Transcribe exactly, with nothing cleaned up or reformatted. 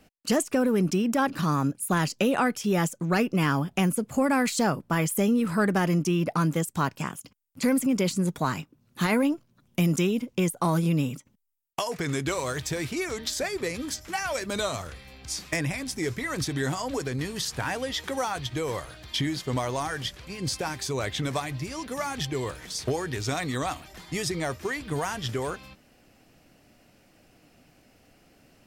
Just go to Indeed.com slash ARTS right now and support our show by saying you heard about Indeed on this podcast. Terms and conditions apply. Hiring? Indeed is all you need. Open the door to huge savings now at Menards. Enhance the appearance of your home with a new stylish garage door. Choose from our large, in-stock selection of ideal garage doors or design your own using our free garage door